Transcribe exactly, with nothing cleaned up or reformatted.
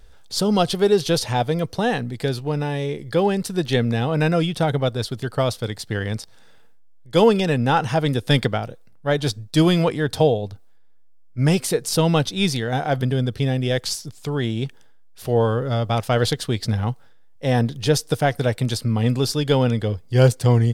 So much of it is just having a plan, because when I go into the gym now, and I know you talk about this with your CrossFit experience, going in and not having to think about it, right? Just doing what you're told makes it so much easier. I've been doing the P ninety X three for uh, about five or six weeks now. And just the fact that I can just mindlessly go in and go, yes, Tony,